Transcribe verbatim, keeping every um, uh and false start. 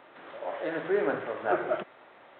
in agreement on that.